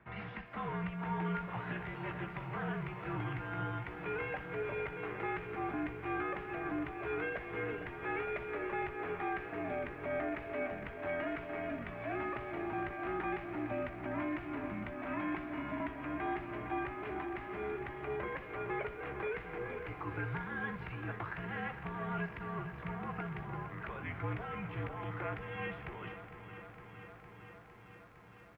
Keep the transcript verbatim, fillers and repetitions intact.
کنم که آخرش باشه